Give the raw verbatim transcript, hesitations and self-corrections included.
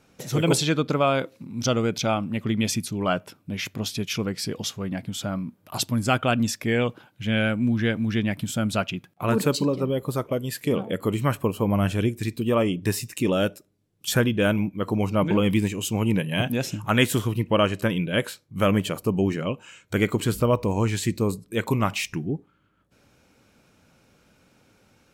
Shodneme jako... si, že to trvá řadově třeba několik měsíců, let, než prostě člověk si osvojí nějakým způsobem aspoň základní skill, že může, může nějakým způsobem začít. Ale určitě. Co je podle tebe jako základní skill? No. Jako když máš portfolio manažery, kteří to dělají desítky let, celý den, jako možná podle mě víc než osm hodin denně, jasně. A nejsou schopni porážet ten index, velmi často, bohužel, tak jako představa toho, že si to jako načtu,